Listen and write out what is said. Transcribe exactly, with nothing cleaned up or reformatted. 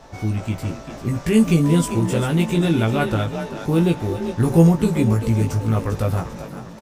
पूरी की थी। इन ट्रेन के इंजन को चलाने के लिए लगातार कोयले को लोकोमोटिव की भट्टी में झुकना पड़ता था।